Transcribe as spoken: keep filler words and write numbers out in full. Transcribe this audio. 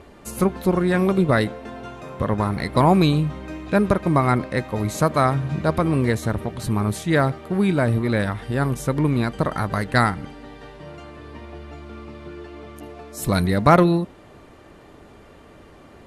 struktur yang lebih baik, perubahan ekonomi, dan perkembangan ekowisata dapat menggeser fokus manusia ke wilayah-wilayah yang sebelumnya terabaikan. Selandia Baru